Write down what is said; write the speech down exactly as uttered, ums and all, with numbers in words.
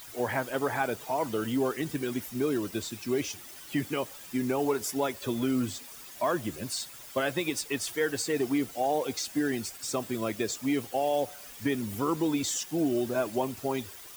or have ever had a toddler, you are intimately familiar with this situation. You know, you know what it's like to lose arguments. But I think it's it's fair to say that we have all experienced something like this. We have all been verbally schooled at one point